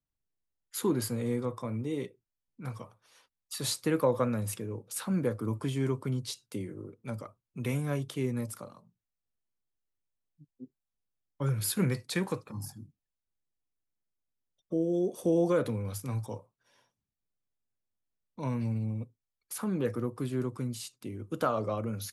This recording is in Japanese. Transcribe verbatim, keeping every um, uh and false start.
そうですね、映画館で、なんか、ちょ知ってるかわかんないんすけど、さんびゃくろくじゅうろくにちっていう、なんか恋愛系のやつかな。あ、でもそれめっちゃ良かったんすよ。ほう邦画やと思います。なんか、あの、さんびゃくろくじゅうろくにちっていう歌があるんす